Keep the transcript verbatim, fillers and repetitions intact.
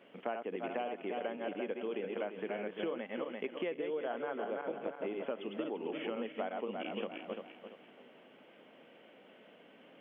infatti ad evitare che i franchi tiratori entrassero in azione, e chiede ora analoga compattezza su Devolution e Fara Condicio.